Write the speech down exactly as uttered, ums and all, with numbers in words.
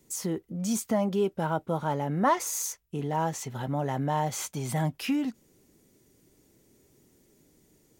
se distinguer par rapport à la masse, et là c'est vraiment la masse des incultes,